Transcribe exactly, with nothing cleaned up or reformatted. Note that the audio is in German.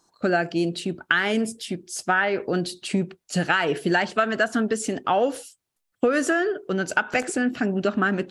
Kollagen Typ eins, Typ zwei und Typ drei. Vielleicht wollen wir das noch ein bisschen aufbröseln und uns abwechseln. Fang du doch mal mit